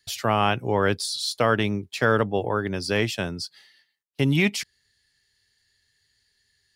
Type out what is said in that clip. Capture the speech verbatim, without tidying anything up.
restaurant or it's starting charitable organizations. Can you tr-